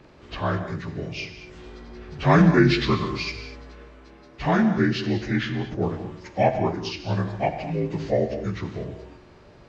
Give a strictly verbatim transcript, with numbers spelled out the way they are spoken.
Time intervals. Time-based triggers. Time-based location reporting operates on an optimal default interval.